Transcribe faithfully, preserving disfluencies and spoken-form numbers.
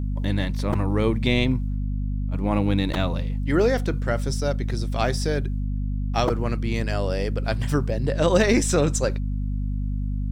and it's on a road game, I'd want to win in L A. You really have to preface that, because if I said I would want to be in L A, but I've never been to L A, so it's like,